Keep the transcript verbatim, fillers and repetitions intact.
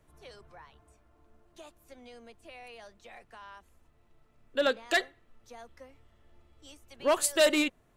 Đây là cách Rocksteady